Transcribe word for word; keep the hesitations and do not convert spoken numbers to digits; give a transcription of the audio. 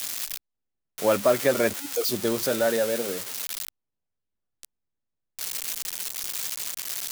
O al Parque El Retiro si te gusta el área verde.